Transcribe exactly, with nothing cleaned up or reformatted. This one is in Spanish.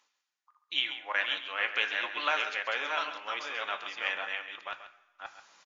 Y bueno, yo he películas de Spider-Man, no me he visto la primera, mi hermano.